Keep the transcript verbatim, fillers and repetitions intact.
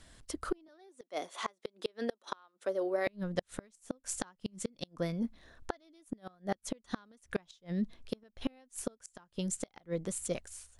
To Queen Elizabeth has been given the palm for the wearing of the first silk stockings in England, but it is known that Sir Thomas Gresham gave a pair of silk stockings to Edward the Sixth.